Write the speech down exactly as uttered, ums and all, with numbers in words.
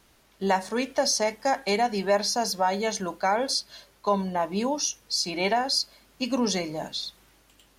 La fruita seca era diverses baies locals com nabius, cireres i groselles.